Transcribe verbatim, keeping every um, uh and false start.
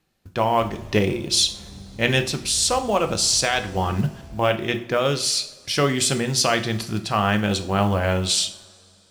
Dog Days. And it's a, somewhat of a sad one, but it does show you some insight into the time as well as